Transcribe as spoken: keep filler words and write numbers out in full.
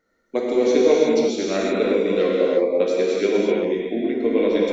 L'actuació del concessionari té de millora la prestació del domini públic o de les